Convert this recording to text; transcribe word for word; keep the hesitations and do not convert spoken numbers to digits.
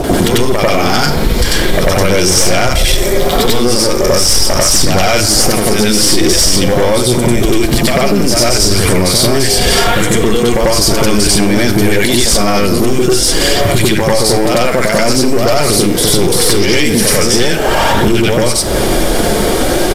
todo o Paraná, através da SEAP. Todas as, as cidades estão fazendo esses simpósios com o intuito de padronizar essas informações, para que o produtor possa, pelo nesse momento, vir aqui, sanar as dúvidas, para que ele possa voltar para casa e mudar o seu, seu, seu jeito de fazer, onde ele possa